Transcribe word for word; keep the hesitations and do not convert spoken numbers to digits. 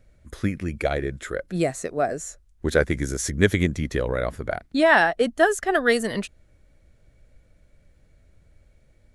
completely guided trip. Yes, it was. Which I think is a significant detail right off the bat. Yeah, it does kind of raise an interesting